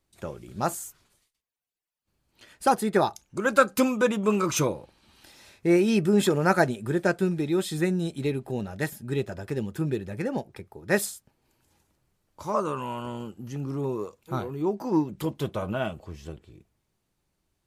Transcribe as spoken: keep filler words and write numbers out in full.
ております。さあ続いてはグレタ・トゥンベリ文学賞。えー、いい文章の中にグレタ・トゥンベリを自然に入れるコーナーです。グレタだけでもトゥンベリだけでも結構です。カードのあのジングル、はい、よく撮ってたね、越崎。